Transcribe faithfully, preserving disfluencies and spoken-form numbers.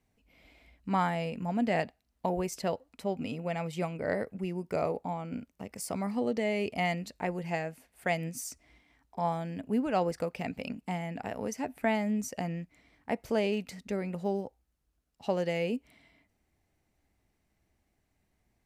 My mom and dad always tell, told me when I was younger, we would go on like a summer holiday and I would have friends on, we would always go camping and I always had friends and I played during the whole holiday.